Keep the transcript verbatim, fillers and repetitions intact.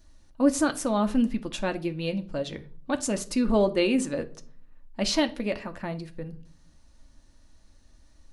Oh, it's not so often that people try to give me any pleasure, much less two whole days of it. I shan't forget how kind you've been.